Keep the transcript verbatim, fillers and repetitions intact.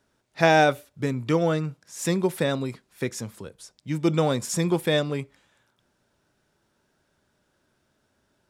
have been doing single family fix and flips. You've been doing single family